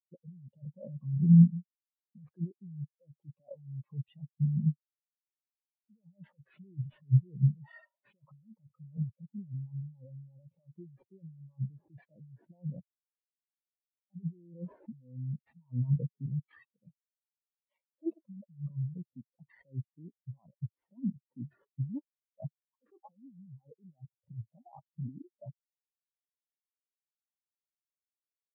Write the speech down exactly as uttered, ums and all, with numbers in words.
Kanske över himlen. Jag skulle inte tycka om fortsättningen. Jag har fått flygförbud. Så jag kommer inte att kunna åka till England imorgon när jag har klart inspelningen av det sista inslaget. Abigiros mun knallade till ett streck. Tänk att hon en gång betytt att Sophie var ett framtidsmöte. Och så kom hon här och lät privatlivet.